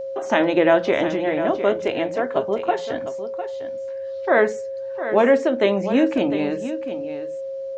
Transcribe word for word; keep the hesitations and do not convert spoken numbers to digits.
It's time to get out your engineering notebook to answer a couple of questions. First, what are some things you can use